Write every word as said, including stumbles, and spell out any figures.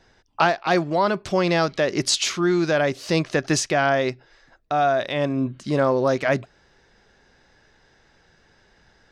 I, I want to point out that it's true that I think that this guy, uh, and, you know, like I